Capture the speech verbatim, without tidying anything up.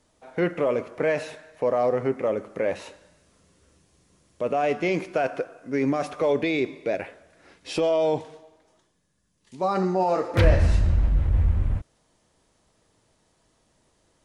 hydraulic press for our hydraulic press. But I think that we must go deeper. So one more press.